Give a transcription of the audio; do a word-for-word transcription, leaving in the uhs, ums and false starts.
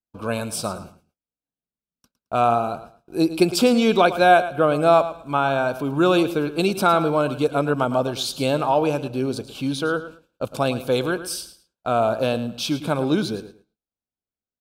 grandson. Uh, it continued like that growing up. My, uh, if we really, if there any time we wanted to get under my mother's skin, all we had to do was accuse her of playing favorites, uh, and she would kind of lose it.